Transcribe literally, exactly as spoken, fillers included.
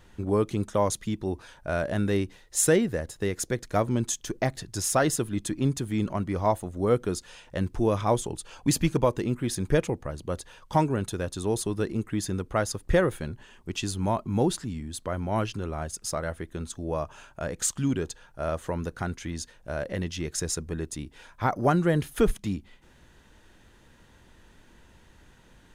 working class people, uh, and they say that they expect government to act decisively to intervene on behalf of workers and poor households. We speak about the increase in petrol price, but congruent to that is also the increase in the price of paraffin, which is mo- mostly used by marginalized South Africans who are uh, excluded uh, from the country's uh, energy accessibility. one rand fifty